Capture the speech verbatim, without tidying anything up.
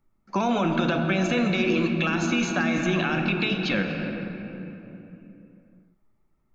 common to the present day in classicizing architecture.